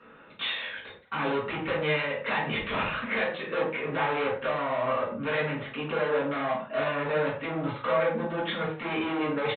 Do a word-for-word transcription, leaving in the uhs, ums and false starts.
Ali pitanje kad je to, kad će, da li je to vremenski gledano relativno skore budućnosti ili nešto